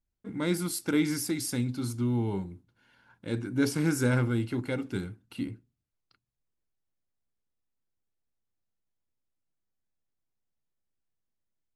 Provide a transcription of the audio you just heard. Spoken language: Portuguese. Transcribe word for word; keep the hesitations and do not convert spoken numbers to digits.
mais os três mil e seiscentos do, é, d- dessa reserva aí que eu quero ter. Que,